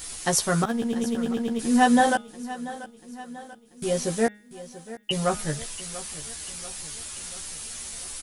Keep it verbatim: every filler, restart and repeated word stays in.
As for money, you have none of he has a very rough herd.